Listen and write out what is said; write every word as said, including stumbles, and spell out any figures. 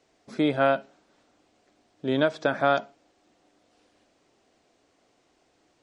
فيها لنفتح